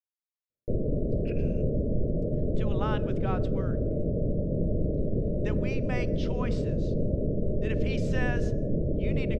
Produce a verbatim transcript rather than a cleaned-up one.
to align with God's word. That we make choices. That if he says, you need to